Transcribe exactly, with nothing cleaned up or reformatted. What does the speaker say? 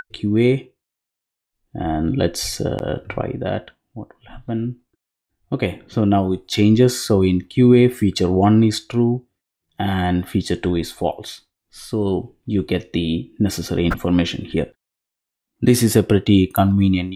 Q A, and let's uh, try that. What will happen? Okay, so now it changes. So in Q A, feature one is true and feature two is false. So you get the necessary information here. This is a pretty convenient